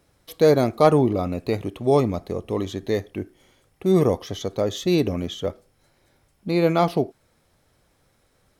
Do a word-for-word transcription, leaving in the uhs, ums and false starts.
Jos teidän kaduillanne tehdyt voimateot olisi tehty Tyyroksessa tai Sidonissa, niiden asu